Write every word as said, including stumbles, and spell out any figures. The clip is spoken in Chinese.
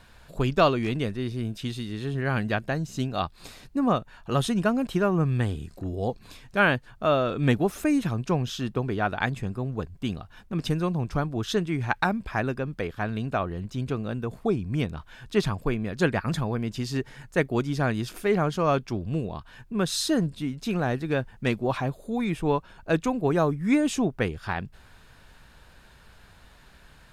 回到了原点，这件事情其实也真是让人家担心啊。那么老师，你刚刚提到了美国，当然呃，美国非常重视东北亚的安全跟稳定啊。那么前总统川普甚至于还安排了跟北韩领导人金正恩的会面啊。这场会面，这两场会面其实在国际上也是非常受到瞩目啊。那么甚至近来这个美国还呼吁说呃，中国要约束北韩。